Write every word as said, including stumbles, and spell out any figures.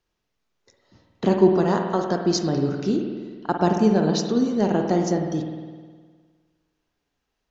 Recuperar el tapís mallorquí a partir de l'estudi de retalls antic.